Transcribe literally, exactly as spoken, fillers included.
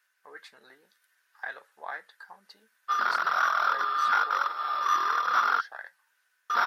Originally, Isle of Wight County was named Railsborough, Shire.